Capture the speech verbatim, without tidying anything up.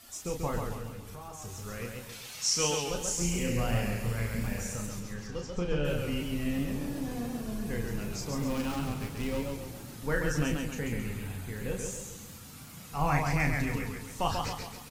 Still part of the process, right? So let's see if I correct my assumption here. So let's put a V in. There's another storm going on, no big deal. Where is my trader? Here it is. Oh, I can't do it. Fuck.